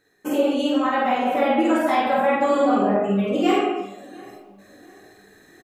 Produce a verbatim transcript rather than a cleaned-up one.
इसके लिए हमारा बेली फैट भी और साइड का फैट दोनों कम करती है, ठीक है।